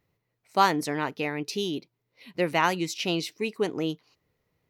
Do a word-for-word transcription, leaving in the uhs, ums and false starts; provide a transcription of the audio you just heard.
Funds are not guaranteed. Their values change frequently,